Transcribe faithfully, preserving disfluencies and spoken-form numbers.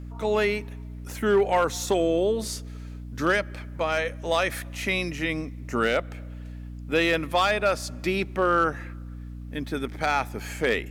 percolate through our souls, drip by life-changing drip. They invite us deeper into the path of faith.